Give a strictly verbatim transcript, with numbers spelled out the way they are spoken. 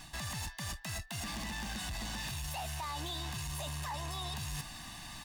絶対に絶対に